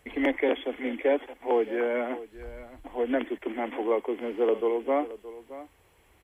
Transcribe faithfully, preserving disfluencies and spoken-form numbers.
Ki megkeresett minket, hogy, hogy nem tudtunk nem foglalkozni ezzel a dologgal.